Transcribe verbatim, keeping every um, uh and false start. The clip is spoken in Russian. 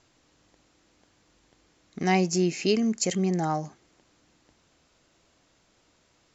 найди фильм терминал